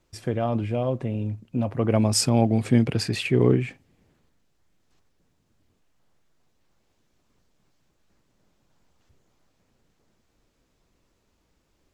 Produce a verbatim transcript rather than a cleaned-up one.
esse feriado já? Ou tem na programação algum filme pra assistir hoje?